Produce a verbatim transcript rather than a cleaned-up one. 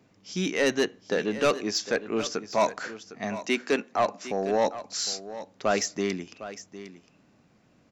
He added that the dog is fed roasted pork and taken out for walks twice daily.